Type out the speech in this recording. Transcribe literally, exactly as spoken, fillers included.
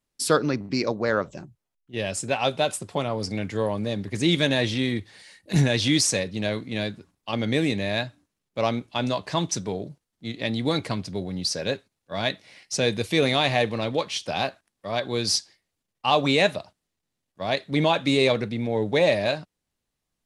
certainly be aware of them. Yeah. So that, that's the point I was going to draw on them, because even as you, as you said, you know, you know, I'm a millionaire, but I'm, I'm not comfortable. You, and you weren't comfortable when you said it. Right. So the feeling I had when I watched that, right, was, are we ever? Right. We might be able to be more aware